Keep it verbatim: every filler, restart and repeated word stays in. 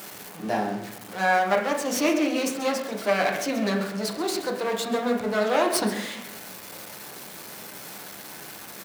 Да. В эр бэ соседи есть несколько активных дискуссий, которые очень давно продолжаются.